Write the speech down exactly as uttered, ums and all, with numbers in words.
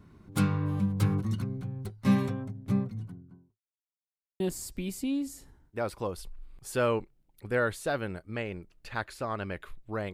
Species? That was close. So there are seven main taxonomic ranks